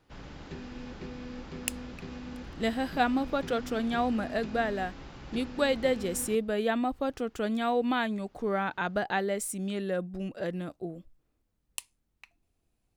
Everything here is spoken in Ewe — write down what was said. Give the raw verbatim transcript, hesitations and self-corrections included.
Le xexea me ƒe trɔtrɔnyawo me egbea la, mikpɔe de dzesi be yame ƒe trɔtrɔnyawo manyo kura abe ale si míele bum ene o.